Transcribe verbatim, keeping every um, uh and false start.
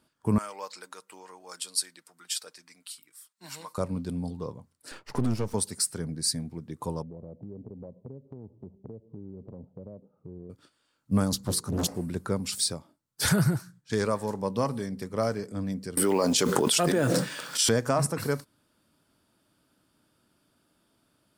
cu noi au luat legătură o agenție de publicitate din Kiev, uh-huh. și măcar nu din Moldova. Și cu dânsul a fost extrem de simplu de colaborat. Eu am întrebat prețul și prețul e transferat și noi am spus că noi publicăm și vse. Și era vorba doar de o integrare în interviul la început, știi? Și că asta cred